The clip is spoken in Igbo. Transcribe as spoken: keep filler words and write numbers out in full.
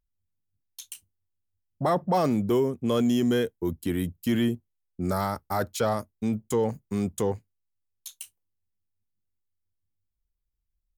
Kpakpando nọ n'ime okirikiri na-acha ntụ ntụ.